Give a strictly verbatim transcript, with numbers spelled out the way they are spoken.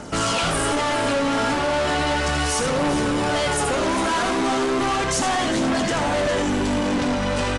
So let's go round one more time, my darling.